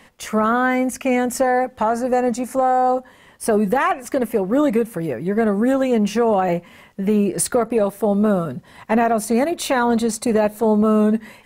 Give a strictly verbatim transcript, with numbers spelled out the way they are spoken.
trines Cancer, positive energy flow. So that is going to feel really good for you. You're going to really enjoy the Scorpio full moon. And I don't see any challenges to that full moon.